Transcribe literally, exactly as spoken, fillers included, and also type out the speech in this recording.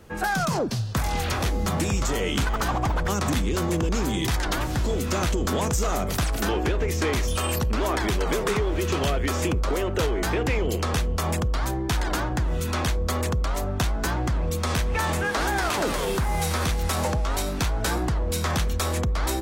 D J Adriano Nanini. Contato WhatsApp noventa e seis, nove nove um, vinte e nove, cinquenta, oitenta e um.